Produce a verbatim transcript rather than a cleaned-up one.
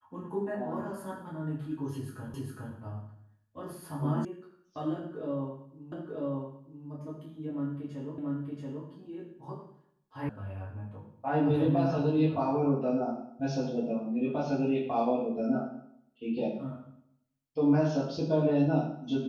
उनको मैं और आसान बनाने की कोशिश कर कोशिश करता और समाज एक अलग अ, अलग अ, मतलब कि ये मान के चलो मान के चलो कि ये बहुत हाई था यार। मैं तो भाई मेरे अगर मैं पास अगर ये अपनी पावर होता ना, मैं सच बताऊं, मेरे पास अगर ये पावर होता ना, ठीक है, हाँ। तो मैं सबसे पहले है ना, जो